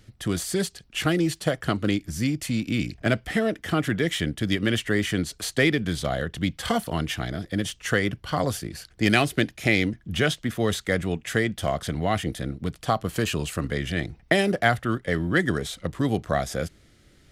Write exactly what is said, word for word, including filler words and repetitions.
to assist Chinese tech company Z T E, an apparent contradiction to the administration's stated desire to be tough on China in its trade policies. The announcement came just before scheduled trade talks in Washington with top officials from Beijing, and after a rigorous approval process